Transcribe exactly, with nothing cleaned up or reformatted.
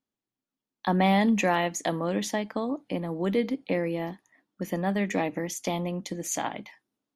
A man drives a motorcycle in a wooded area with another driver standing to the side.